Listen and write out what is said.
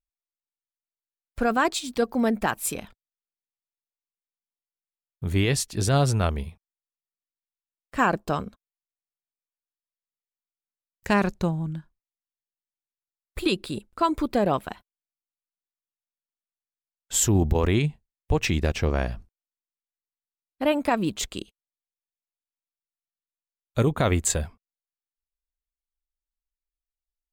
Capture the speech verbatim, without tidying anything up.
Prowadzić dokumentację. Viesť záznamy. Karton. Kartón. Pliki komputerowe. Súbory počítačové. Rękawiczki. Rukavice.